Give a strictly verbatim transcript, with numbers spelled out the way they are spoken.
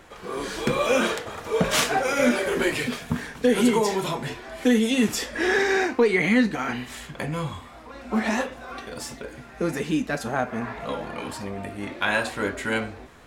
I'm not gonna make it. The heat. Go on without me. The heat. Wait, your hair's gone. I know. What happened? Yesterday. It was the heat. That's what happened. Oh, it wasn't even the heat. I asked for a trim.